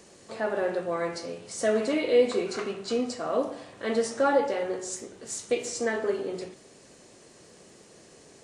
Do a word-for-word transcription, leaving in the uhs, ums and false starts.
Covered under warranty. So we do urge you to be gentle and just guide it down and fit snugly into